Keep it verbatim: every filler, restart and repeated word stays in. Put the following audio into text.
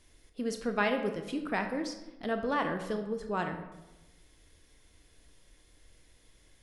He was provided with a few crackers and a bladder filled with water.